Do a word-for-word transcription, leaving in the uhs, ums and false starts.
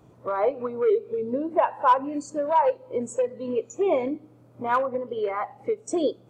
right? We, we, we move that five units to the right. Instead of being at ten, now we're going to be at fifteen.